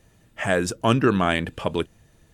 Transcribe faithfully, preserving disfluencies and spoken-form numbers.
has undermined public